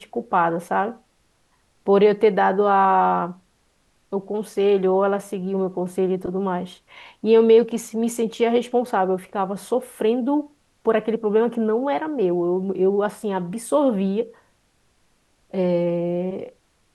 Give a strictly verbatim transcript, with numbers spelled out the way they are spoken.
culpada, sabe? Por eu ter dado a, o conselho, ou ela seguiu o meu conselho e tudo mais. E eu meio que se- me sentia responsável, eu ficava sofrendo por aquele problema que não era meu. Eu, eu assim, absorvia.